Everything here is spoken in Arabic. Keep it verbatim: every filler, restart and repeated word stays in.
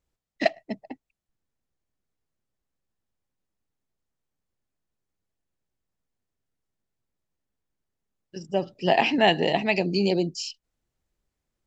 بالظبط. لا احنا احنا جامدين يا بنتي.